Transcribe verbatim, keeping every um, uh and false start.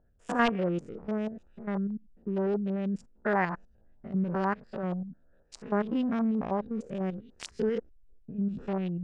I was from low man's craft and the black zone, slugging on the altar's edge, split in flame.